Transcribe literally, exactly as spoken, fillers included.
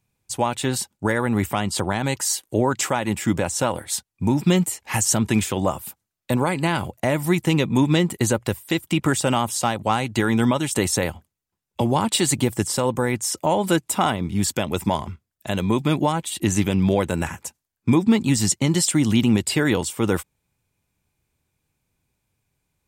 Swatches, rare and refined ceramics, or tried and true bestsellers, Movement has something she'll love. And right now, everything at Movement is up to fifty percent off site-wide during their Mother's Day sale. A watch is a gift that celebrates all the time you spent with Mom. And a Movement watch is even more than that. Movement uses industry-leading materials for their